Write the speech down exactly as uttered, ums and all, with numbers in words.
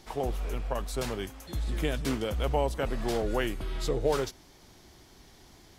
close in proximity. You can't do that. That ball's got to go away. So Hornets